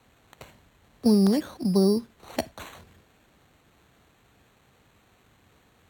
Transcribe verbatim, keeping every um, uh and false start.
У них был секс.